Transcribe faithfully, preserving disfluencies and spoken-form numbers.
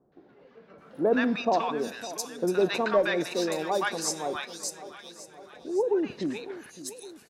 Let, Let me, me talk, talk to them. Because they come back and they say they don't like something, I'm like, what is he?